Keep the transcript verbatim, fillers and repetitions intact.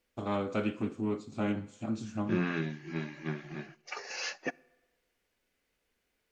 äh, da die Kultur zu teilen, sich anzuschauen. Mhm, mhm, mhm.